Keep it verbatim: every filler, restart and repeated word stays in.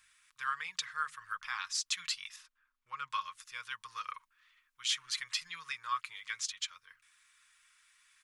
There remained to her from her past two teeth, one above, the other below, which she was continually knocking against each other.